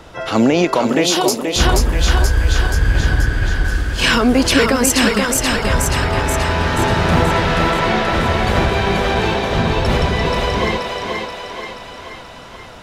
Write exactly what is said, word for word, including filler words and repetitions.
हमने ये कॉम्पिटिशन हम बीच में कहां से आ गए?